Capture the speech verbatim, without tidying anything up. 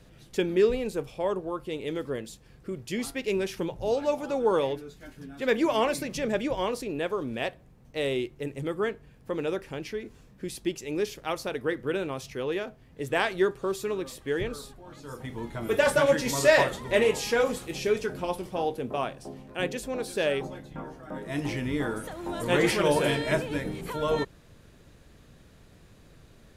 to millions of hardworking immigrants who do speak English from all over the world. Jim, have you honestly, Jim, have you honestly never met a an immigrant from another country who speaks English outside of Great Britain and Australia? Is that your personal experience? Of course there are people who come But that's not what you said, and it shows it shows your cosmopolitan bias. And I just want to say, engineer racial and ethnic flow.